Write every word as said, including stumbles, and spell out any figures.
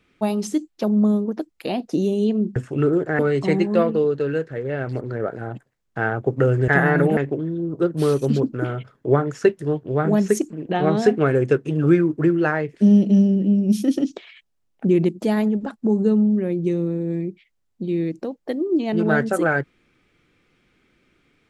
Quang xích trong mơ của tất cả chị em. Phụ nữ à, tôi trên TikTok Ôi tôi tôi lướt thấy à, mọi người bảo là à, cuộc đời người à, à trời đúng không, đất, ai cũng ước mơ có một uh, quang xích đúng không, quang quang xích xích quang đó. xích ngoài đời thực, in real real life. Ừ, ừ, ừ. Vừa đẹp trai như Bắc Bo Gum, rồi vừa vừa tốt tính như anh Nhưng mà Quang chắc xích. là